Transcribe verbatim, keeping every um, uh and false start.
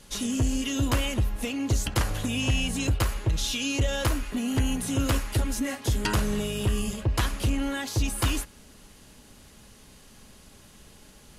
She'd do anything just to please you, and she doesn't mean to, it comes naturally. I can't lie, she sees